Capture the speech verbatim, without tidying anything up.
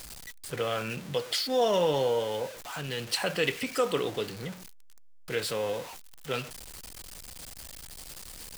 그런 뭐 투어하는 차들이 픽업을 오거든요. 그래서 그런